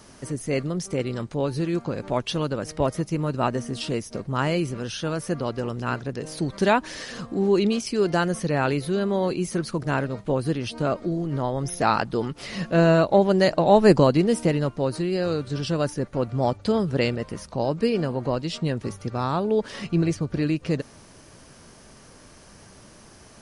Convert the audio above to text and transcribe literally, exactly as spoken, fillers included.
dvadeset sedmom Sterinom pozorju, koje je počelo, da vas podsjetimo, dvadeset šestog maja i završava se dodelom nagrade sutra. U emisiju danas realizujemo iz Srpskog narodnog pozorišta u Novom Sadu. E, ovo ne, ove godine Sterino pozorje održava se pod motom Vreme teskobe i na ovogodišnjem festivalu imali smo prilike da